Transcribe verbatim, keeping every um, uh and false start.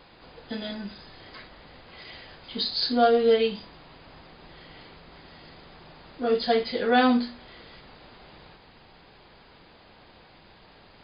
and then just slowly rotate it around.